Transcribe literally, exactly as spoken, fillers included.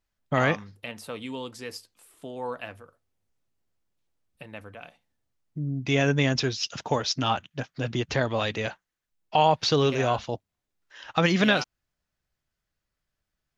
All right. Um, and so you will exist forever and never die. The, the answer is, of course, not. That'd be a terrible idea. Absolutely yeah. awful. I mean, even yeah.